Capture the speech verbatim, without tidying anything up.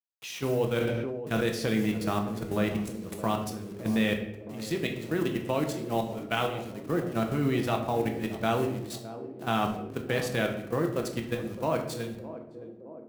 sure that you know, they're setting the example and leading from the front, and they're exhibiting. Really, you're voting on the values of the group. You know, who is upholding these values um, the best out of the group? Let's give them the votes. And